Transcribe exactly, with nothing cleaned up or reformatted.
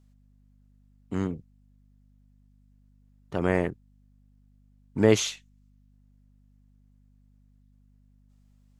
امم. تمام. ماشي.